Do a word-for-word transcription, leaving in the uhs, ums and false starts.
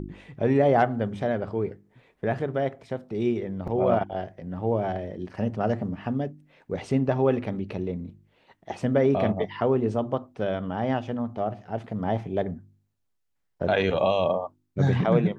قال لي لا يا عم، ده مش انا، ده اخويا. في الاخر بقى اكتشفت ايه، ان هو اه. ان هو اللي اتخانقت معاه ده كان محمد، وحسين ده هو اللي كان بيكلمني. حسين بقى ايه، كان اه. بيحاول يظبط آه، معايا، عشان هو انت عارف عارف كان معايا في اللجنه. ف- ايوه. اه. فبيحاول